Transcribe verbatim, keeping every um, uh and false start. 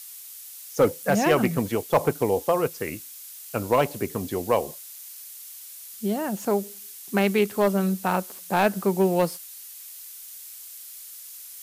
So S E O yeah. becomes your topical authority and writer becomes your role. Yeah, so maybe it wasn't that bad. Google was